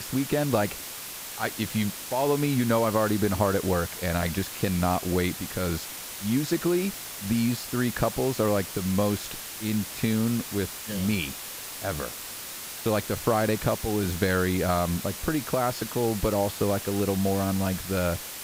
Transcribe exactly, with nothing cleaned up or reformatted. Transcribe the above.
next weekend. Like, I, if you follow me, you know I've already been hard at work, and I just cannot wait because musically, these three couples are like the most in tune with yeah. me ever. So like the Friday couple is very um, like pretty classical, but also like a little more on like the